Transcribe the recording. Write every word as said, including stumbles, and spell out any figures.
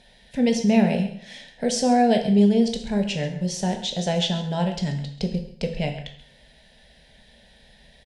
For Miss Mary, her sorrow at Emilia's departure was such as I shall not attempt to depict.